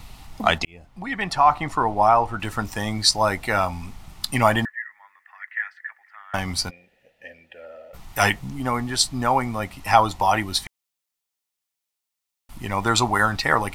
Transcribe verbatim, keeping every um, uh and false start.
idea? We had been talking for a while for different things. Like, um, you know, I'd interviewed him on the podcast a couple times, and and uh, I, you know, and just knowing like how his body was feeling. You know, there's a wear and tear. Like